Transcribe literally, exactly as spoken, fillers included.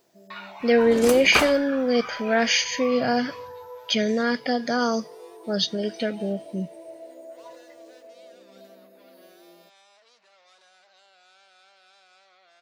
The relation with Rashtriya Janata Dal was later broken.